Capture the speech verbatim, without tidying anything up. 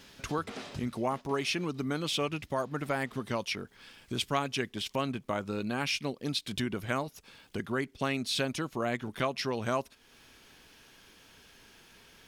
Network in cooperation with the Minnesota Department of Agriculture. This project is funded by the National Institute of Health, the Great Plains Center for Agricultural Health,